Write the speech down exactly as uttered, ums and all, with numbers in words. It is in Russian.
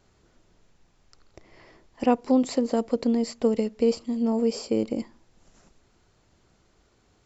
рапунцель запутанная история песня новые серии